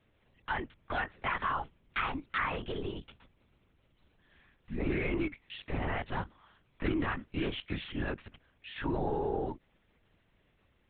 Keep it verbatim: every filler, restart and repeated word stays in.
und kurz darauf ein Ei gelegt. Wenig später bin dann ich geschlüpft. Schuh.